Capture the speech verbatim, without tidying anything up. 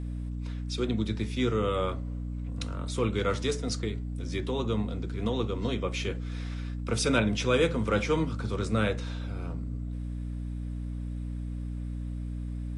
Сегодня будет эфир с Ольгой Рождественской, с диетологом, эндокринологом, ну и вообще профессиональным человеком, врачом, который знает